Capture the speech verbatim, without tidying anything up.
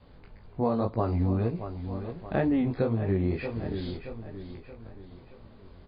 one upon U L and income radiation.